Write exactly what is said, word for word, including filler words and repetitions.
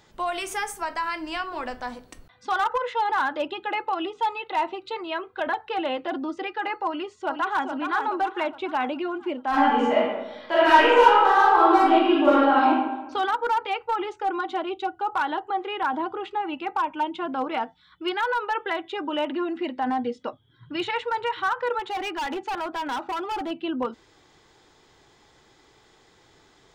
Police स्वतः नियम मोडत आहेत। सोलापूर शहरात एकीकडे पोलिसांनी ट्रॅफिकचे नियम कडक केले तर दुसरीकडे पोलीस स्वतःच विना नंबर प्लेटची गाडी घेऊन फिरताना दिसत तर गाडी चालवताना देखील बोलत आहे। सोलापुरात एक पोलीस कर्मचारी चक्क पालकमंत्री राधाकृष्ण विखे पाटलांच्या दौऱ्यात विना नंबर प्लेटची बुलेट घेऊन फिरताना दिसतो। विशेष म्हणजे हा कर्मचारी गाडी चालवताना फोनवर देखील बोलतो।